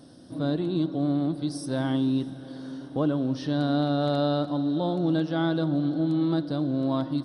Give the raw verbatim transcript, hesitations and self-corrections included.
فريق في السعير ولو شاء الله لجعلهم أمة واحدة